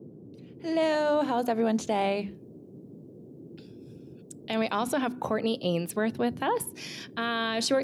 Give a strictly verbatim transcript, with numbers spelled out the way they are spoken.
Hello, how's everyone today? And we also have Courtney Ainsworth with us. Uh, she works